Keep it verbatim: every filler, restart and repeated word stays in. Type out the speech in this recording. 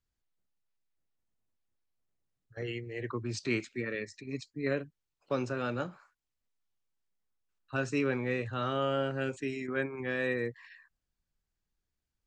भाई मेरे को भी स्टेज फियर है। Stage fear. कौन सा गाना? हंसी बन गए, हाँ हंसी बन गए।